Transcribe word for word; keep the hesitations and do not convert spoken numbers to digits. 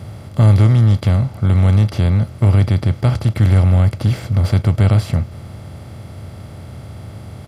Un dominicain, le moine Étienne, aurait été particulièrement actif dans cette opération.